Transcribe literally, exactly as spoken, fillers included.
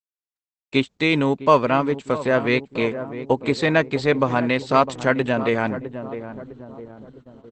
ਕਿਸ਼ਤੀ ਨੂੰ ਭੰਵਰਾਂ ਵਿੱਚ ਫਸਿਆ ਵੇਖ ਕੇ ਉਹ ਕਿਸੇ ਨਾ ਕਿਸੇ ਬਹਾਨੇ ਸਾਥ ਛੱਡ ਜਾਂਦੇ ਹਨ।